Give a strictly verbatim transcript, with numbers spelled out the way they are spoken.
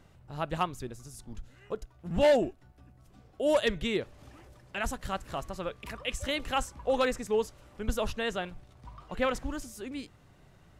Aha, wir haben es wenigstens, das ist gut. Und, wow! O M G! Das war gerade krass, das war gerade extrem krass. Oh Gott, jetzt geht's los. Wir müssen auch schnell sein. Okay, aber das Gute ist, es ist irgendwie...